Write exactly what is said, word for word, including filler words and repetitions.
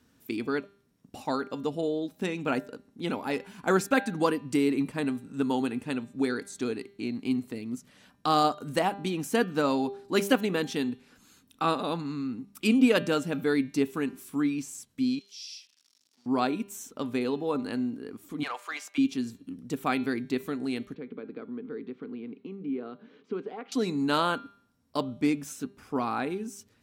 favorite part of the whole thing, but I, you know, I, I respected what it did in kind of the moment and kind of where it stood in, in things. Uh, that being said, though, like Stephanie mentioned, um, India does have very different free speech rights available, and, and you know, free speech is defined very differently and protected by the government very differently in India. So it's actually not a big surprise